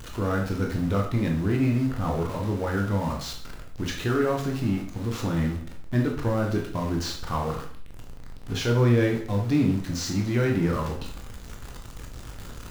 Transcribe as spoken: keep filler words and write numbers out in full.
ascribed to the conducting and radiating power of the wire gauze, which carried off the heat of the flame and deprived it of its power. The Chevalier Aldini conceived the idea of